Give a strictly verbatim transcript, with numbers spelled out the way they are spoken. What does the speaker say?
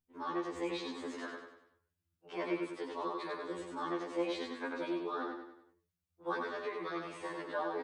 Monetization system. Get instant long-term list monetization from day one. one hundred ninety-seven dollars